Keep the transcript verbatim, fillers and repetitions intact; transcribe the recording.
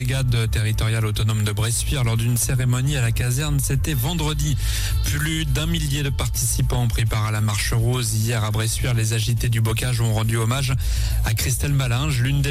Brigade territoriale autonome de Bressuire lors d'une cérémonie à la caserne, c'était vendredi. Plus d'un millier de participants ont pris part à la marche rose. Hier à Bressuire, les agités du bocage ont rendu hommage à Christelle Malinge, l'une des